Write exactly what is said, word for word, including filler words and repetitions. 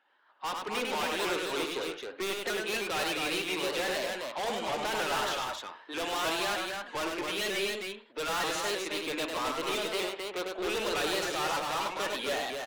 अपनी मॉड्यूलर रसोई च पेटल की कारीगरी की वजह है और मता निराश लमारियां बनदियां नहीं, दराज सही तरीके ने बांध नहीं होते, कुल मिलाइए सारा काम घटिया है।